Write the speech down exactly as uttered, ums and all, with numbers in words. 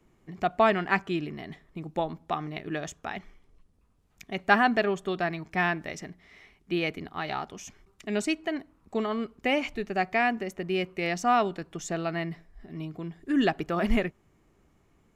tai painon äkillinen niin kuin pomppaaminen ylöspäin. Että tähän perustuu tämä niin kuin käänteisen dieetin ajatus. No sitten, kun on tehty tätä käänteistä dieettiä ja saavutettu sellainen niin kuin ylläpitoenergia,